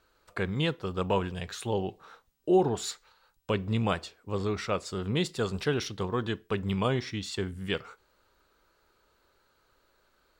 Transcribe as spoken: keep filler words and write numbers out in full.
Мета, добавленная к слову «орус», поднимать, возвышаться вместе, означали что-то вроде поднимающийся вверх.